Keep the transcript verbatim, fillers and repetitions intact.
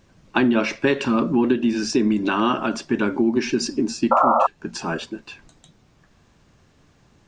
Ein Jahr später wurde dieses Seminar als Pädagogisches Institut bezeichnet.